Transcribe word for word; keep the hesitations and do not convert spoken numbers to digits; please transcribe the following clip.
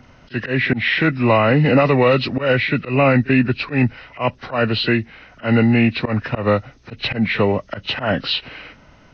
investigation should lie? In other words, where should the line be between our privacy and the need to uncover potential attacks?